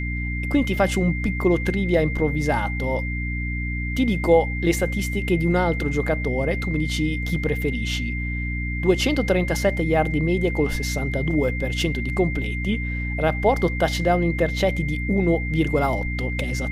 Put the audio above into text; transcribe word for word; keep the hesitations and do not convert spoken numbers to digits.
E quindi ti faccio un piccolo trivia improvvisato. Ti dico le statistiche di un altro giocatore, tu mi dici chi preferisci. duecentotrentasette yard di media col sessantadue per cento di completi, rapporto touchdown intercetti di uno virgola otto, che è